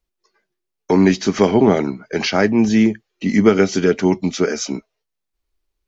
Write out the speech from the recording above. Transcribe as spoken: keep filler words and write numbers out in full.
Um nicht zu verhungern, entscheiden sie, die Überreste der Toten zu essen.